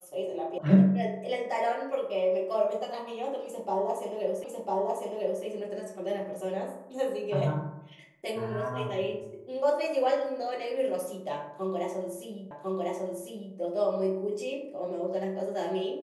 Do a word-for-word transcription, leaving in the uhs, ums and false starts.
seis en la pierna. El, el talón porque me, cor, me está atrás mío, tengo mis espaldas, siento que mis espaldas, siento que ustedes no están en las espaldas de las personas. Así que Ajá. tengo un Ghostface Ah, ahí. Un Ghostface igual, un todo negro y rosita, con corazoncito, con corazoncito, todo muy cuchi, como me gustan las cosas a mí.